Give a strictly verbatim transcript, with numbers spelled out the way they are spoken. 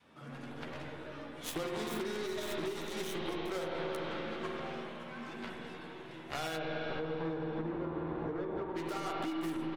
स्वर्गीय श्री सुरेश जी सुपुत्र है उनको पिता